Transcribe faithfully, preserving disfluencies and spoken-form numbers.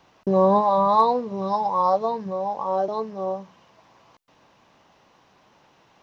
No, I don't know. I don't know. I don't know.